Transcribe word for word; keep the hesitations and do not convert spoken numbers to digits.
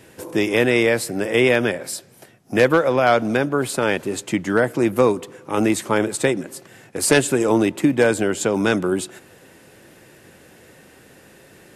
The N A S and the A M S never allowed member scientists to directly vote on these climate statements. Essentially, only two dozen or so members